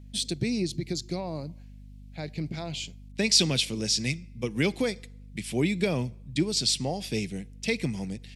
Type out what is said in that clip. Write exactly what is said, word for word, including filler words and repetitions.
to be is because God had compassion. Thanks so much for listening. But real quick, before you go, do us a small favor, take a moment